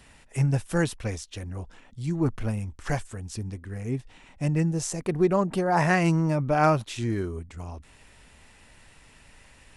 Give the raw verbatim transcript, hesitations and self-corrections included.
In the first place, General, you were playing preference in the grave, and in the second, we don't care a hang about you, drawled